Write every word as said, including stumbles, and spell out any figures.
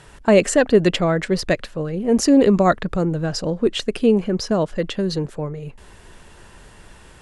I accepted the charge respectfully, and soon embarked upon the vessel which the king himself had chosen for me.